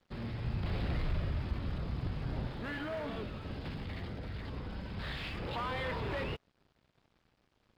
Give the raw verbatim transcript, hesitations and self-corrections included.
Reload! Fire stick!